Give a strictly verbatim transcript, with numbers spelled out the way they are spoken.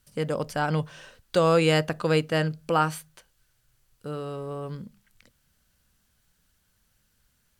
je do oceánu. To je takovej ten plast, uh,